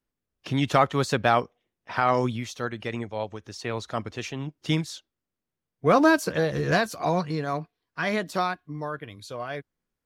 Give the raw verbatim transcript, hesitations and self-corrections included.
Can you talk to us about how you started getting involved with the sales competition teams? Well, that's, uh, that's all, you know, I had taught marketing. So I